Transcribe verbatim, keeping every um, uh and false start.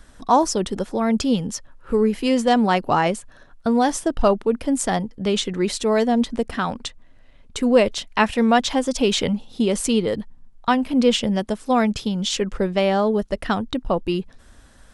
also to the Florentines, who refused them likewise, unless the Pope would consent they should restore them to the Count, to which, after much hesitation, he acceded, on condition that the Florentines should prevail with the Count de Poppi